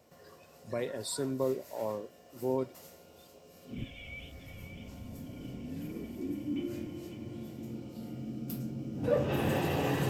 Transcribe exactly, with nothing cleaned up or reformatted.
by a symbol or word.